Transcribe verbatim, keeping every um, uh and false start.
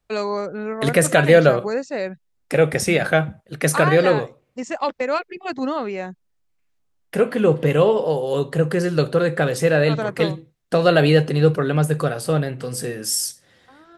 Lo- El que es Roberto Canecha, cardiólogo. puede ser. Creo que sí, ajá. El que es ¡Hala! cardiólogo. Dice, operó al primo de tu novia. Creo que lo operó o, o creo que es el doctor de cabecera de Lo él, porque trató. él toda la vida ha tenido problemas de corazón, entonces